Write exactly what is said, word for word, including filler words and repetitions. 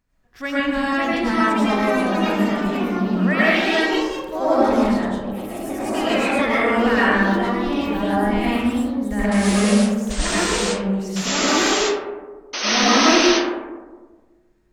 Drink